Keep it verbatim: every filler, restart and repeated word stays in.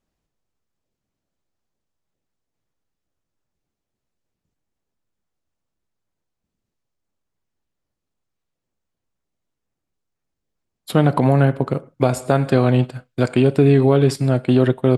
Suena como una época bastante bonita. La que yo te digo igual es una que yo recuerdo